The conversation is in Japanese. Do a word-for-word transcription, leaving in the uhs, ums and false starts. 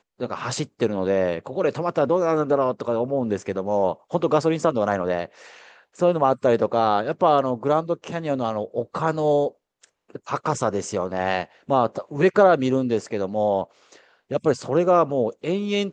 なんか走ってるので、ここで止まったらどうなるんだろうとか思うんですけども、本当ガソリンスタンドがないので、そういうのもあったりとか、やっぱあの、グランドキャニオンのあの、丘の高さですよね。まあ、た上から見るんですけども、やっぱりそれがもう延々